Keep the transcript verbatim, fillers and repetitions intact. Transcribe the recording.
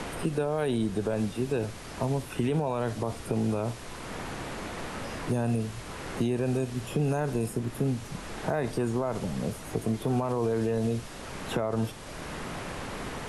daha iyiydi bence de. Ama film olarak baktığımda yani diğerinde bütün neredeyse bütün herkes vardı. Mesela bütün Marvel evlerini çağırmış